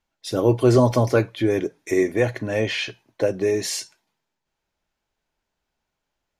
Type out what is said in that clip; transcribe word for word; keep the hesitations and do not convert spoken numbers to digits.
Sa représentante actuelle est Verknech Tadesse